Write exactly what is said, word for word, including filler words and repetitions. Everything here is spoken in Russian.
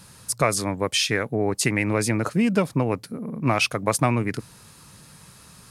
Сказываем вообще о теме инвазивных видов. Ну вот наш как бы основной вид